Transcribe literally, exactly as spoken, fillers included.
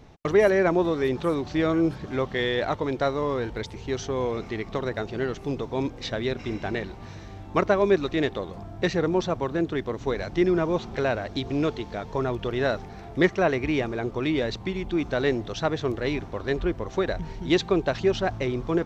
Os voy a leer a modo de introducción lo que ha comentado el prestigioso director de cancioneros punto com, Xavier Pintanel. Marta Gómez lo tiene todo. Es hermosa por dentro y por fuera. Tiene una voz clara, hipnótica, con autoridad. Mezcla alegría, melancolía, espíritu y talento. Sabe sonreír por dentro y por fuera. Y es contagiosa e impone